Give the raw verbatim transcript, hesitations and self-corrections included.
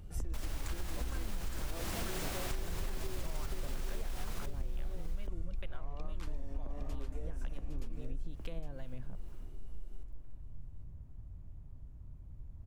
อะไรอ่ะไม่รู้มันเป็นอะไรไม่รู้หมอมียาอย่างอื่นมีวิธีแก้อะไรไหมครับ